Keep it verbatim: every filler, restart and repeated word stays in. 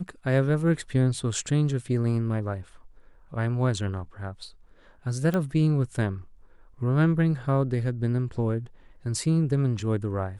I have ever experienced so strange a feeling in my life. I am wiser now, perhaps, as that of being with them, remembering how they had been employed, and seeing them enjoy the ride.